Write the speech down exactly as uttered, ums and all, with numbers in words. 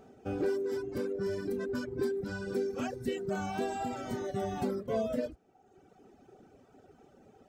Marchitada por el